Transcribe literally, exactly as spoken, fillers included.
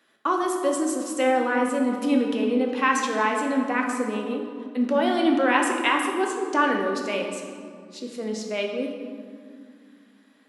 All this business of sterilizing and fumigating and pasteurizing and vaccinating and boiling in boracic acid wasn't done in those days, she finished vaguely.